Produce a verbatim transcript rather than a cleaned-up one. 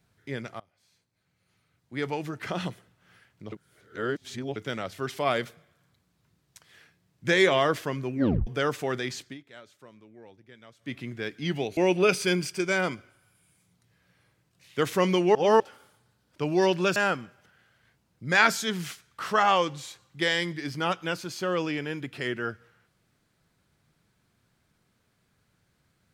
in us. We have overcome. There is within us. Verse five. They are from the world, therefore they speak as from the world. Again, now speaking the evil. The world listens to them. They're from the world. The world listens to them. Massive crowds ganged is not necessarily an indicator